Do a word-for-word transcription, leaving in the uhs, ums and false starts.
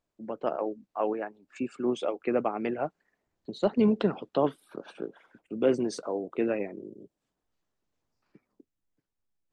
وبط أو أو يعني في فلوس أو كده باعملها، تنصحني ممكن أحطها في في في business أو كده يعني؟